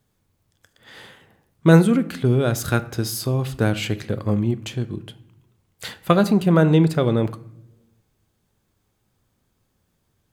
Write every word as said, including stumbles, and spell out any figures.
منظور کلو از خط صاف در شکل آمیب چه بود؟ فقط این که من نمیتوانم